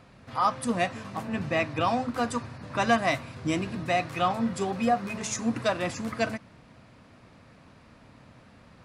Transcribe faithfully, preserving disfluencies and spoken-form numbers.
आप जो है अपने बैकग्राउंड का जो कलर है, यानी कि बैकग्राउंड जो भी आप वीडियो शूट कर रहे हैं शूट करने